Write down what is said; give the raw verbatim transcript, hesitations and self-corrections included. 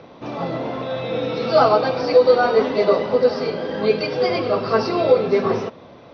実は私事なんですけど、今年熱血テレビの歌唱王に出ました。